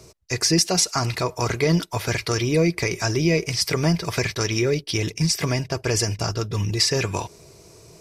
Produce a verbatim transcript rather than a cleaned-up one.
Ekzistas ankaŭ orgen-ofertorioj kaj aliaj instrument-ofertorioj kiel instrumenta prezentado dum diservo.